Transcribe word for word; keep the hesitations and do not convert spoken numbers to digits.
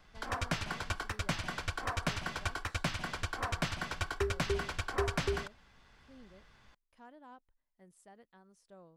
Cleaned it, cut it up, and set it on the stove.